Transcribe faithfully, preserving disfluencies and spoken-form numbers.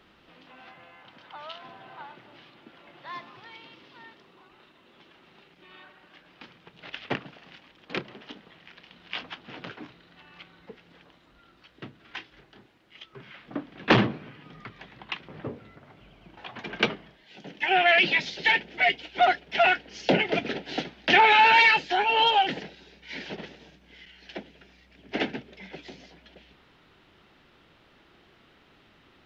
You shit big fuck cock, son of a assholes!